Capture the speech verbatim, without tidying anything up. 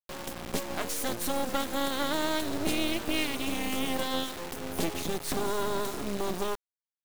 عکس تو بغل میگیرم، فکر تو